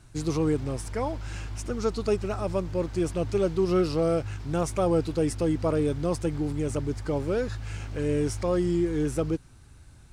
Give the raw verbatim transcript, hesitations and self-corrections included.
Jest dużą jednostką, z tym, że tutaj ten Avantport jest na tyle duży, że na stałe tutaj stoi parę jednostek, głównie zabytkowych. Stoi zabyt